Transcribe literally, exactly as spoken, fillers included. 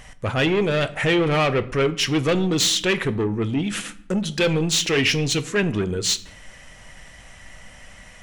The hyena hailed our approach with unmistakable relief and demonstrations of friendliness.